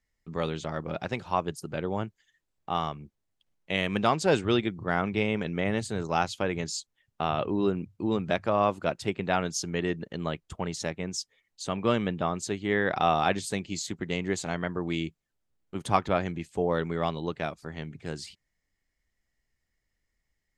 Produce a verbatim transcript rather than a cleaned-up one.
the brothers are, but I think Hovard's the better one. Um, and Mendonça has really good ground game, and Manis in his last fight against uh Ulan Ulanbekov got taken down and submitted in like twenty seconds. So I'm going Mendonça here. Uh, I just think he's super dangerous, and I remember we we've talked about him before, and we were on the lookout for him because he